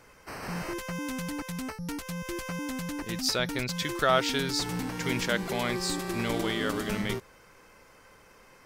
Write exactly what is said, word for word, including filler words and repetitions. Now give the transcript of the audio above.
Eight seconds, two crashes between checkpoints. No way you're ever gonna make